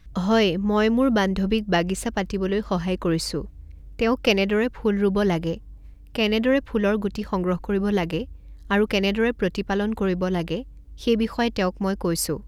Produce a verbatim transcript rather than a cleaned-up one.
হয়, মই মোৰ বান্ধৱীক বাগিচা পাতিবলৈ সহায় কৰিছোঁ। তেওঁক কেনেদৰে ফুল ৰুব লাগে, কেনেদৰে ফুলৰ গুটি সংগ্ৰহ কৰিব লাগে আৰু কেনেদৰে প্ৰতিপালন কৰিব লাগে সেই বিষয়ে তেওঁক মই কৈছোঁ।